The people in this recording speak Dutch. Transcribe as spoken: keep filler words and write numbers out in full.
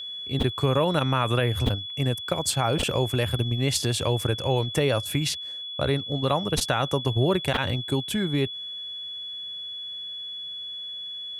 In de coronamaatregelen in het Katshuis overleggen de ministers over het O M T-advies, waarin onder andere staat dat de horeca en cultuur weer